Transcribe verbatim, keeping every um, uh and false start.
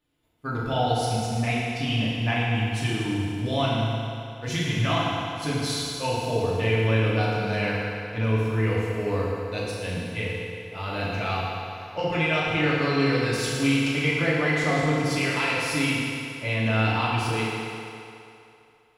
For DePaul since nineteen ninety-two. One, or excuse me, none since oh four. David Lato got them there in oh three oh four. That's been it. Uh, that job. Opening up here earlier this week. Again, Greg Rakestraw's with us here, I S C. And uh, obviously,